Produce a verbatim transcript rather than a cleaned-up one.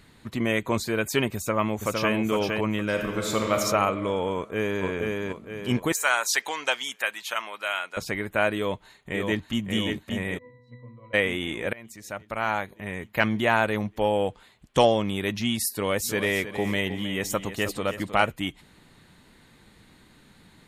ultime considerazioni che stavamo, che facendo, stavamo facendo con il professor Vassallo eh, eh, in questa seconda vita, diciamo, da, da segretario eh, del P D, eh, P D. Eh, lei, Renzi saprà eh, cambiare un po' toni, registro, essere, essere come gli è stato chiesto da più parti